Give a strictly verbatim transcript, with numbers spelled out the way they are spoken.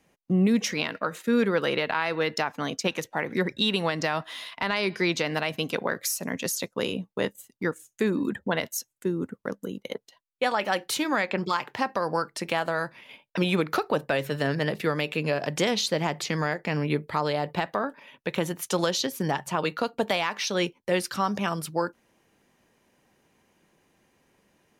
nutrient or food related, I would definitely take as part of your eating window. And I agree, Jen, that I think it works synergistically with your food when it's food related. Yeah, like like turmeric and black pepper work together. I mean, you would cook with both of them. And if you were making a, a dish that had turmeric, and you'd probably add pepper because it's delicious and that's how we cook. But they actually, those compounds work